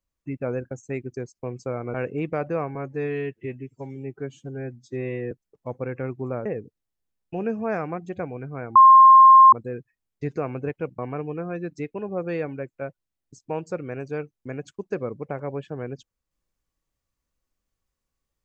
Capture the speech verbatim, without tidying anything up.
যদি তাদের কাছ থেকে কিছু স্পন্সর আনা। আর এই বাদেও আমাদের টেলিকমিউনিকেশনের যে অপারেটর গুলো আছে, মনে হয় আমার যেটা মনে হয় আমাদের, যেহেতু আমাদের একটা, আমার মনে হয় যে যে কোনো ভাবেই আমরা একটা স্পন্সর ম্যানেজার ম্যানেজ করতে পারবো, টাকা পয়সা ম্যানেজ